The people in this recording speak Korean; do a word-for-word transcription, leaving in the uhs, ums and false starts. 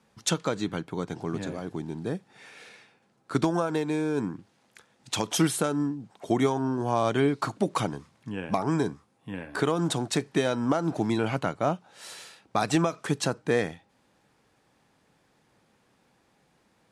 후차까지 발표가 된 걸로 예. 제가 알고 있는데 그동안에는 저출산 고령화를 극복하는 예. 막는 예. 그런 정책 대안만 고민을 하다가 마지막 회차 때